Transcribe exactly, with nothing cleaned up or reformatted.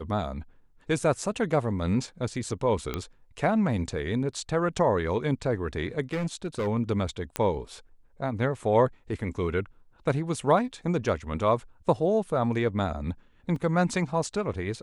the man, is that such a government, as he supposes, can maintain its territorial integrity against its own domestic foes, and therefore he concluded that he was right in the judgment of the whole family of man in commencing hostilities